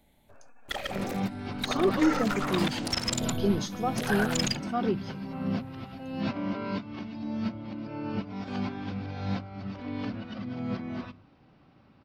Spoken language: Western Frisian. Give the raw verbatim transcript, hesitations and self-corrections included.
Sa'n ynkompetensje kin de skoarstien net fan rykje.